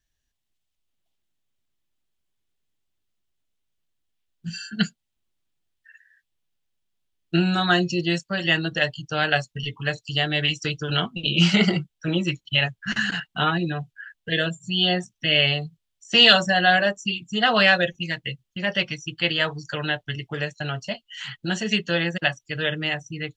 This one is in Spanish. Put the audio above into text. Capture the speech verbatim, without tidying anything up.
No manches, yo spoileándote aquí todas las películas que ya me he visto y tú no, y tú ni siquiera. Ay, no. Pero sí, este, sí, o sea, la verdad sí, sí la voy a ver, fíjate. Fíjate que sí quería buscar una película esta noche. No sé si tú eres de las que duerme así de